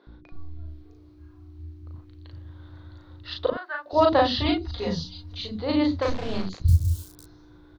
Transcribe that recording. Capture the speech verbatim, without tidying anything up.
что за код ошибки четыреста тридцать